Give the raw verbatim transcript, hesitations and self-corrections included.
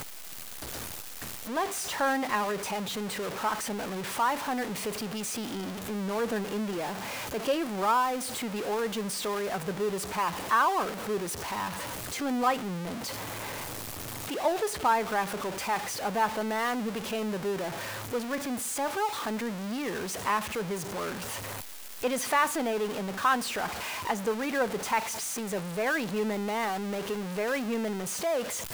Let's turn our attention to approximately five hundred fifty B C E in northern India that gave rise to the origin story of the Buddha's path, our Buddha's path to enlightenment. The oldest biographical text about the man who became the Buddha was written several hundred years after his birth. It is fascinating in the construct, as the reader of the text sees a very human man making very human mistakes,